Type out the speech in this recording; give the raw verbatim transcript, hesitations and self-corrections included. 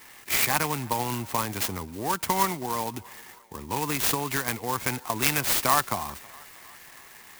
Shadow and Bone finds us in a war-torn world where lowly soldier and orphan Alina Starkov